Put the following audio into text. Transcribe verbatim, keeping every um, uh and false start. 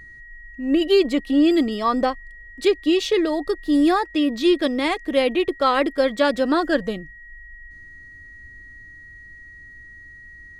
मिगी जकीन निं औंदा जे किश लोक कि'यां तेजी कन्नै क्रैडिट कार्ड कर्जा जमा करदे न।